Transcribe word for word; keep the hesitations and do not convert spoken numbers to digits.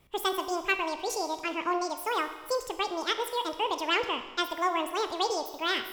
Her sense of being properly appreciated on her own native soil seemed to brighten the atmosphere and herbage around her, as the glowworm's lamp irradiates the grass.